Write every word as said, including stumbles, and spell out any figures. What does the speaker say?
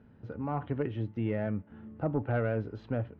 Markovic's D M, Pablo Perez, Smith